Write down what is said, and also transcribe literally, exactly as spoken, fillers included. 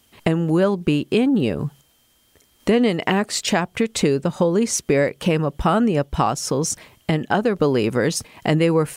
and will be in you. Then in Acts chapter two, the Holy Spirit came upon the apostles and other believers, and they were